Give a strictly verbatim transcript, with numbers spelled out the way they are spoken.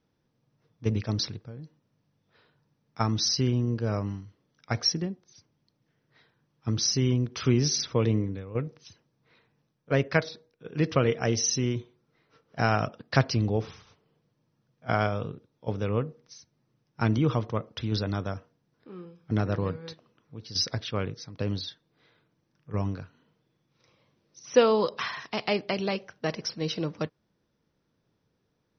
they become slippery. I'm seeing um, accidents. I'm seeing trees falling in the roads. Like cut, literally, I see uh, cutting off uh, of the roads, and you have to, to use another mm. another road, road, which is actually sometimes longer. So I, I, I like that explanation of what